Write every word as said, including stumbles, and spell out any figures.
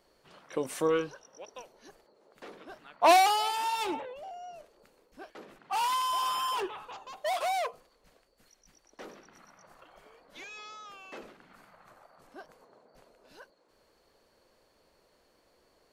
Come through. What the? Oh! Oh! You!